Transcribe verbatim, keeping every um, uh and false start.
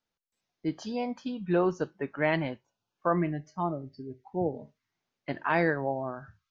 The T N T blows up the granite, forming a tunnel to the coal and iron ore.